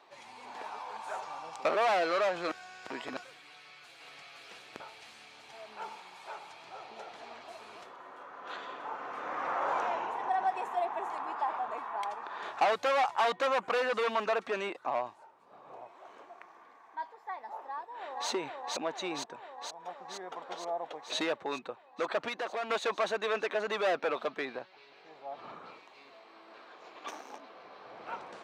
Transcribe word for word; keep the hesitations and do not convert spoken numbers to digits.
Allora, allora sono avvicinato. Sembrava di essere perseguitata dai fari. A ottava, a ottava presa dobbiamo andare piani. Oh. Ma tu sai la strada o? Sì, siamo a Cinto. Sì, appunto. L'ho capita quando siamo passati davanti a casa di Beppe, l'ho capita. Esatto.